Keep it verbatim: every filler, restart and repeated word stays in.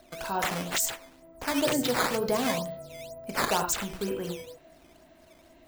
or cosmics. Time doesn't just slow down, it stops completely.